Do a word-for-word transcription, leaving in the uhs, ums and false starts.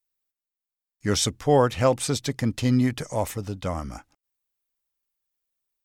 Your support helps us to continue to offer the Dharma.